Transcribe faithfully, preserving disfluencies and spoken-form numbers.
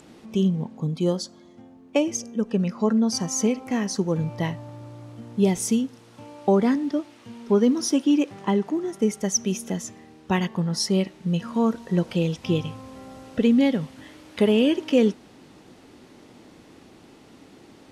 continuo con Dios es lo que mejor nos acerca a su voluntad. Y así, orando, podemos seguir algunas de estas pistas para conocer mejor lo que Él quiere. Primero, creer que el